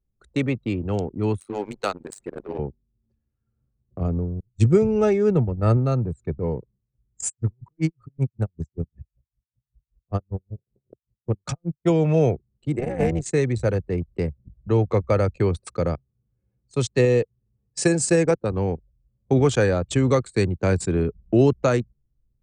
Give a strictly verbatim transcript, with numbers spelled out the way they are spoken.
クティビティの様子を見たんですけれど、あの、自分が言うのもなんなんですけど、すごくいい雰囲気なんですよね。あの、こ環境も綺麗に整備されていて、廊下から教室から、そして先生方の保護者や中学生に対する応対